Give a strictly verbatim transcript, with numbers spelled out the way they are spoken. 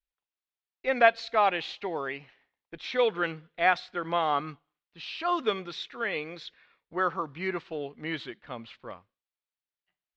In that Scottish story, the children ask their mom to show them the strings where her beautiful music comes from.